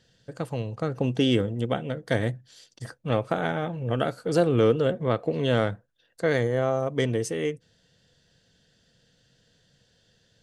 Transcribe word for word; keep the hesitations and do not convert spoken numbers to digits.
các phòng các công ty ở như bạn đã kể thì nó khá nó đã rất là lớn rồi đấy. Và cũng nhờ các cái ờ, bên đấy sẽ